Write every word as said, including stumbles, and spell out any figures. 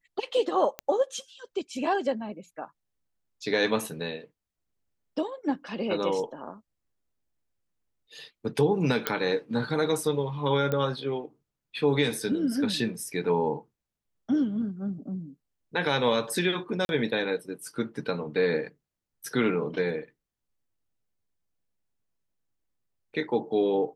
だけど、お家によって違うじゃないですか。違いますね。どんなカレーでした？どんなカレー、なかなかその母親の味を表現するの難しいんですけど、うんうんうんうん。なんかあの圧力鍋みたいなやつで作ってたので、作るので、結構こ